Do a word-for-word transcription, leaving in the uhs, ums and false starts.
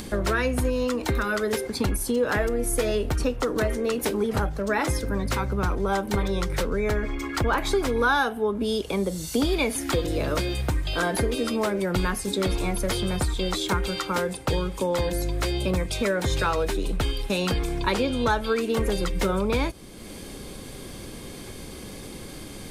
Arising, however this pertains to you, I always say take what resonates and leave out the rest. We're going to talk about love, money, and career. Well, actually, love will be in the Venus video. Uh, so this is more of your messages, ancestor messages, chakra cards, oracles, and your tarot astrology. Okay, I did love readings as a bonus.